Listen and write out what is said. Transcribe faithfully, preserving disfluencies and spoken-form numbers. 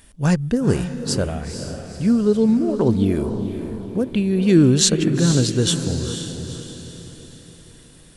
"Why, Billy," said I, "you little mortal, you! What do you use such a gun as this for?"